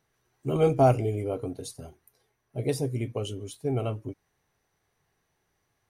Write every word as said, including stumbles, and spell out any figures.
No me'n parli, li va contestar: aquesta que li posa vostè me l'han pujada.